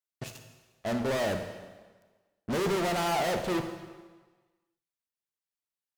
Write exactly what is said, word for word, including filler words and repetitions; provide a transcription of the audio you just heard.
and blood. Neither when I up to